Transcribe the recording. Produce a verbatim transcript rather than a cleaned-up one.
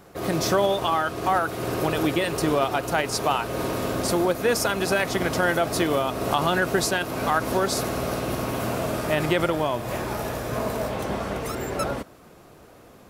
Control our arc when it, we get into a, a tight spot. So with this, I'm just actually going to turn it up to a one hundred percent arc force and give it a weld.